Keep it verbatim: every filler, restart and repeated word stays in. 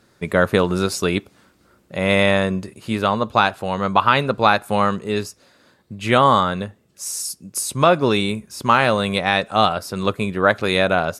Garfield is asleep, and he's on the platform, and behind the platform is John s- smugly smiling at us and looking directly at us.